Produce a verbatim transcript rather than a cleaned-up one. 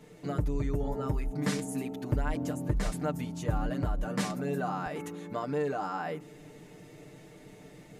Na do you wanna with me sleep tonight? Ciasny czas na bicie, ale nadal mamy light, mamy light.